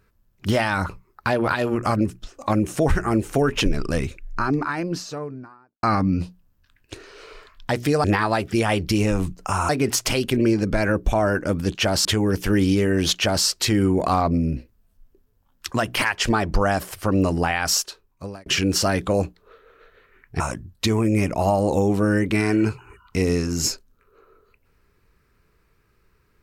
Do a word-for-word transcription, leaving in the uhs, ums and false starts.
Yeah, I, I would, un, unfor- unfortunately, I'm, I'm so not, um, I feel like now like the idea of, uh, like it's taken me the better part of the just two or three years just to, um, like catch my breath from the last election cycle. Uh, doing it all over again is